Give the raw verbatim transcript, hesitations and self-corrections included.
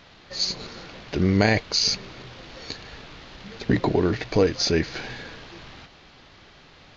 to max three quarters to play it safe.